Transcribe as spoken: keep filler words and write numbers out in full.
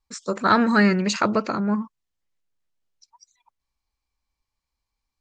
بس طعمها يعني مش حابة طعمها.